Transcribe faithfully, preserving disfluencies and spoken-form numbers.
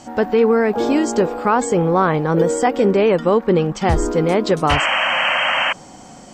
but they were accused of crossing line on the second day of opening test in Ejebos.